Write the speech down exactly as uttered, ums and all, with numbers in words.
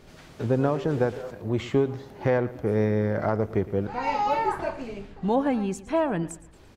The notion that we should help uh, other people. Mohayi's parents